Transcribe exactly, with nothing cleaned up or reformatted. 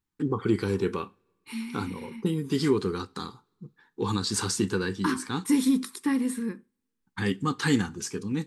今振り返れば、へあの、ってえ。いう出来事があったお話しさせていただいていいですあ、か？ぜひ聞きたいです。はい。まあ、タイなんですけどね。